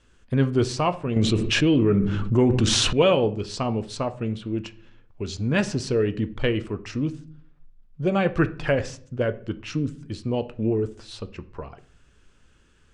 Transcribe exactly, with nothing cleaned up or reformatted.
And if the sufferings of children go to swell the sum of sufferings which was necessary to pay for truth, then I protest that the truth is not worth such a price.